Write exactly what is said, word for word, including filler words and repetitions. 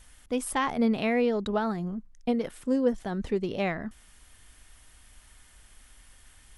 They sat in an aerial dwelling, and it flew with them through the air.